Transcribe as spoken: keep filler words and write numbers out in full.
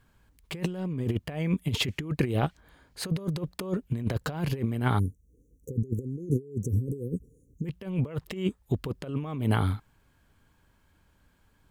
Kerala maritime institute ᱨᱮᱭᱟᱜ ᱥᱚᱫᱚᱨ ᱫᱚᱯᱛᱚᱨ ᱱᱤᱱᱫᱟᱠᱟᱨ ᱨᱮ ᱢᱮᱱᱟᱜᱼᱟ, ᱠᱳᱰᱟᱜᱟᱞᱞᱩᱨ ᱨᱮ ᱡᱟᱦᱟᱸ ᱨᱮ ᱢᱤᱫᱴᱟᱝ ᱵᱟᱹᱲᱛᱤ ᱩᱯᱚᱛᱟᱞᱢᱟ ᱢᱮᱱᱟᱜᱼᱟ ᱾